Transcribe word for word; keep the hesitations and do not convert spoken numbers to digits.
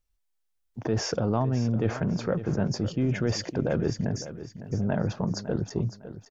This alarming indifference represents a huge risk to their business, given their responsibility.